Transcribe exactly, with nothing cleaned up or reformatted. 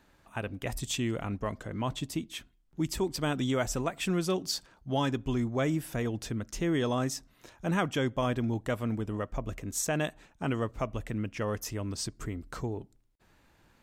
Adam Getachew and Branko Marcetic. We talked about the U S election results, why the blue wave failed to materialise, and how Joe Biden will govern with a Republican Senate and a Republican majority on the Supreme Court.